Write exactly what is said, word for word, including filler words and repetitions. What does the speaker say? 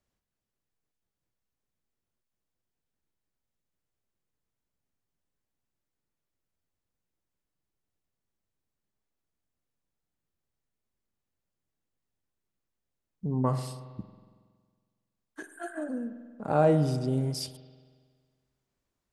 Uma... Ai, gente.